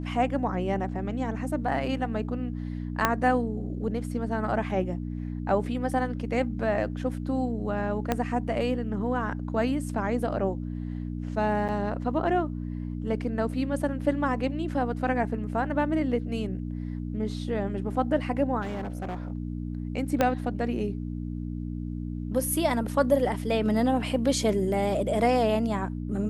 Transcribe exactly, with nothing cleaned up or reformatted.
حاجة معينة، فاهماني؟ على حسب بقى ايه لما يكون قاعدة و... ونفسي مثلا اقرا حاجة، او في مثلا كتاب آه، شفته و... وكذا حد قايل ان هو ع- كويس فعايزة اقراه، ف... فبقراه. لكن لو في مثلا فيلم عجبني فبتفرج على فيلم، فانا بعمل الاتنين، مش مش بفضل حاجة معينة بصراحة. انتي بقى بتفضلي ايه؟ بصي انا بفضل الافلام، ان انا ما بحبش ال- القرايه يعني ع- ما